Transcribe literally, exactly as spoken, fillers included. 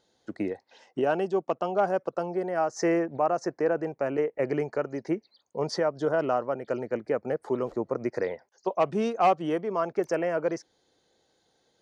चुकी है। यानी जो पतंगा है, पतंगे ने आज से बारह से तेरह दिन पहले एगलिंग कर दी थी, उनसे अब जो है लार्वा निकल निकल के अपने फूलों के ऊपर दिख रहे हैं। तो अभी आप ये भी मान के चलें, अगर इस